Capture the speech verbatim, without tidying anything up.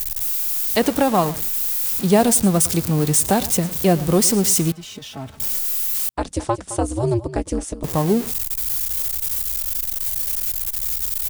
Это провал! Яростно воскликнула Рестарти и отбросила всевидящий шар. Артефакт со звоном покатился по полу.